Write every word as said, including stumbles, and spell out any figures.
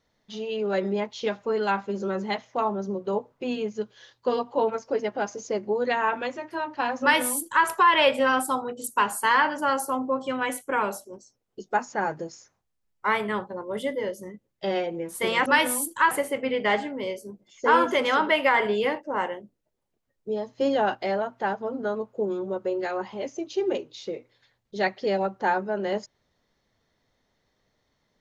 Aí minha tia foi lá, fez umas reformas, mudou o piso, colocou umas coisinhas para se segurar, mas aquela casa Mas não as paredes, elas são muito espaçadas, elas são um pouquinho mais próximas. espaçadas. Ai, não, pelo amor de Deus, né? É, minha Sem filha, a mais não. acessibilidade mesmo. Ela Sem não tem nenhuma acessibilidade. bengalinha, Clara. Minha filha, ó, ela estava andando com uma bengala recentemente, já que ela estava, né,